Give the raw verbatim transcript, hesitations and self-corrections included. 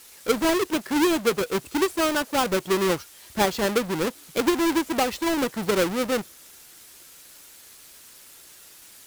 Özellikle kıyı Ege'de etkili sağanaklar bekleniyor. Perşembe günü Ege bölgesi başta olmak üzere yılın